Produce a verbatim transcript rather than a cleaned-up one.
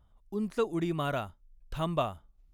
उंच उडी मारा, थांबा.